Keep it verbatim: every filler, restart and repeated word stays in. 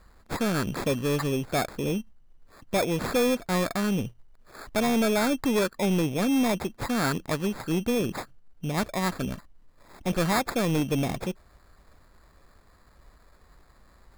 "Fine," said Rosalie thoughtfully. "That will save our army. But I am allowed to work only one magic charm every three days, not oftener. And perhaps I'll need the magic